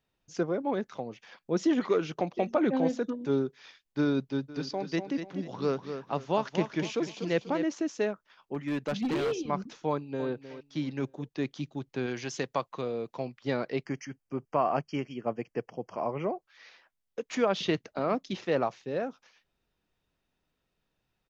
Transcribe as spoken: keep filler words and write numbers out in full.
C'est vraiment étrange. Moi aussi, je ne comprends C'est pas le super concept étrange. de, de, de, de s'endetter pour euh, avoir quelque chose qui n'est pas nécessaire. Au lieu d'acheter un Oui, smartphone euh, qui ne coûte, qui coûte euh, je ne sais pas que- combien et que tu ne peux pas acquérir avec tes propres argent, tu achètes un qui fait l'affaire.